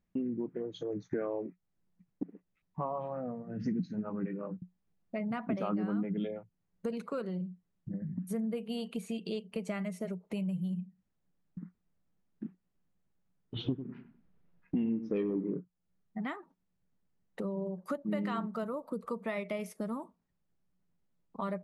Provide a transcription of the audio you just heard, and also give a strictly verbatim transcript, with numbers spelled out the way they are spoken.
वो तो समझ गया। हाँ, ऐसे ही कुछ करना पड़ेगा करना कुछ आगे पड़ेगा। बढ़ने के लिए। बिल्कुल। हम्म। जिंदगी किसी एक के जाने से रुकती नहीं है। हम्म, सही बोल रही हो। है ना। तो खुद पे काम हम्म। करो, खुद को प्रायोरिटाइज करो और